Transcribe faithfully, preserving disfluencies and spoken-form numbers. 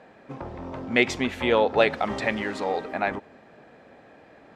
makes me feel like I'm ten years old, and I